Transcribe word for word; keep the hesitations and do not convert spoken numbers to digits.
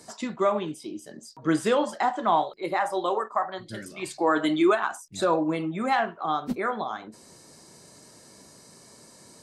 two growing seasons. Brazil's ethanol, it has a lower carbon intensity score than U S. Yeah. So when you have um, airlines